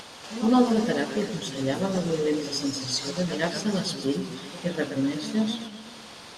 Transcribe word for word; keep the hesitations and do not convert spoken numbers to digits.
Una altra teràpia aconsellava la dolenta sensació de mirar-se a l'espill i reconèixer-se